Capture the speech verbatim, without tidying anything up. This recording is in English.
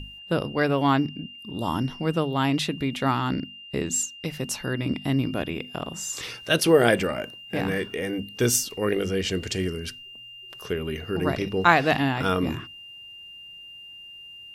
the where the lawn lawn where the line should be drawn is if it's hurting anybody else. That's where I draw it, yeah. and it, and this organization in particular is clearly hurting right. people. I, the, I, um, yeah.